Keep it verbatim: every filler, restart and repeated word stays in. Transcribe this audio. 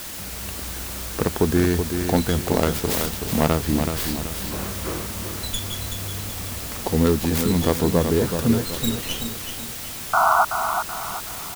para poder, poder contemplar essas maravilhas. maravilhas. Como eu disse, não está todo aberto, né?